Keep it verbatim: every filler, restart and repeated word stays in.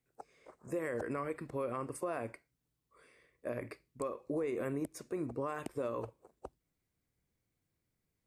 There, now I can put it on the flag. Egg. But wait, I need something black though.